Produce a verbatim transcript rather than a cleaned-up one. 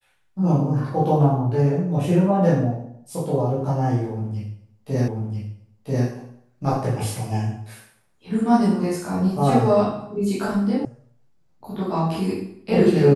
うん、ことなので、もう昼間でも外を歩かないようにってなってましたね。昼間でもですか？日中はい。はそういう時間でもことが起き得るっていう